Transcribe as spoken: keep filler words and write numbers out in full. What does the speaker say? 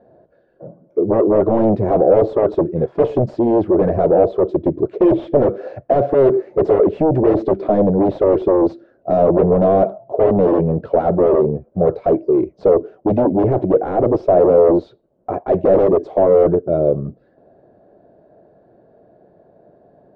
we're, we're going to have all sorts of inefficiencies. We're going to have all sorts of duplication of effort. It's a huge waste of time and resources uh, when we're not coordinating and collaborating more tightly. So we do. We have to get out of the silos. I, I get it. It's hard. Um,